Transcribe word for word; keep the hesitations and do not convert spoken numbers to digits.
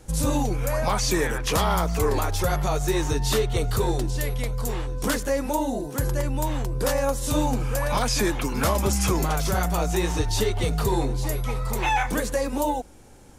Two, my shit a drive-through. My trap house is a chicken coop. Chicken coop. Bricks they move. Bricks they move. Bells too. My shit do numbers too. My trap house is a chicken coop. Chicken coop. Bricks they move.